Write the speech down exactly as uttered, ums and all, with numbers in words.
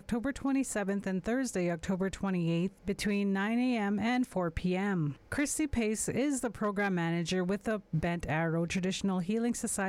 October twenty-seventh and Thursday, October twenty-eighth, between nine a.m. and four p.m. Christy Pace is the program manager with the Bent Arrow Traditional Healing Society